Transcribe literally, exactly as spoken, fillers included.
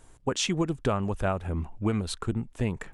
What she would have done without him, Wemyss couldn't think.